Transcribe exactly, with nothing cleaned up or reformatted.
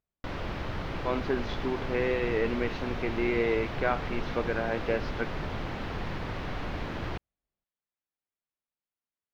कौन सा इंस्टीट्यूट है एनिमेशन के लिए, क्या फीस वगैरह है, क्या स्ट्रक्चर?